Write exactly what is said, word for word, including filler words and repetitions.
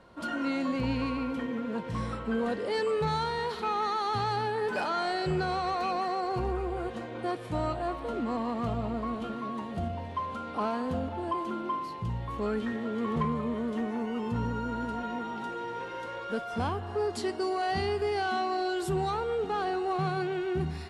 Believe what in my heart I know, that forevermore I'll wait for you. The clock will tick away the hours one by one,